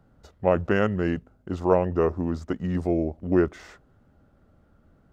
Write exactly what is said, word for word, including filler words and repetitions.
my bandmate is Rangda, who is the evil witch